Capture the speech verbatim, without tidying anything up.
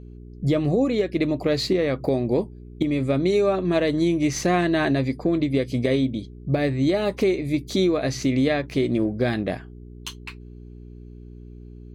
Jamhuri ya Kidemokrasia ya Kongo imevamiwa mara nyingi sana na vikundi vya kigaidi, baadhi yake vikiwa asili yake ni Uganda.